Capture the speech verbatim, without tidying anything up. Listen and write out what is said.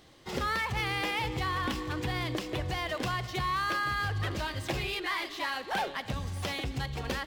My head down, and then you better watch out. I'm gonna scream and shout. I don't say much when I